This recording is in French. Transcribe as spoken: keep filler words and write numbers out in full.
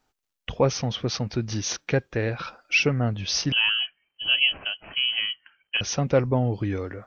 trois cent soixante-dix quater chemin du Sillon à Saint-Alban-aux-Rioles